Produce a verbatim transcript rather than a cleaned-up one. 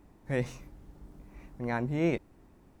เฮ้ยเป็นงานพี่